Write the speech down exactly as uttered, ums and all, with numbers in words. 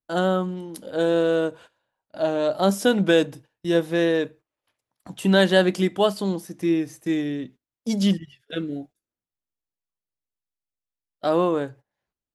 un, euh, euh, un sunbed. Il y avait, tu nageais avec les poissons. C'était, c'était idyllique, vraiment. Ah ouais, ouais.